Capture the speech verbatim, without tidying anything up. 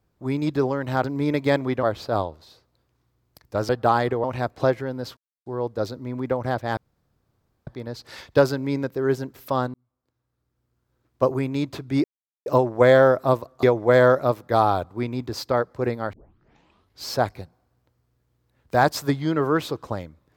We need to learn how to mean, again, we do ourselves. Does it die to won't have pleasure in this world? Doesn't mean we don't have happiness. Doesn't mean that there isn't fun. But we need to be aware of, aware of God. We need to start putting our second. That's the universal claim.